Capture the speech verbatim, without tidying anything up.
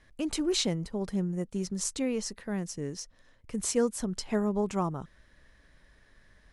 Intuition told him that these mysterious occurrences concealed some terrible drama.